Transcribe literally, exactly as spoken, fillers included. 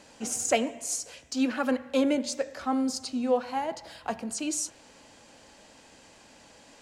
saints? Do you have an image that comes to your head? I can see